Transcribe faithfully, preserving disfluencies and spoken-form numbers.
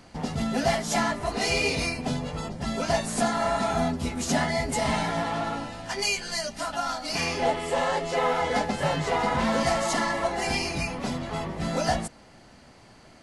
Let it shine for me. Let the sun keep shining down. I need a little company. Let the sun shine, let the sun shine. Let it shine for me. Let